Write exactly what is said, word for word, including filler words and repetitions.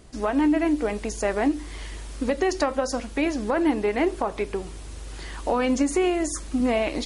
one hundred twenty-seven with a stop loss of rupees one hundred forty-two. O N G C is uh,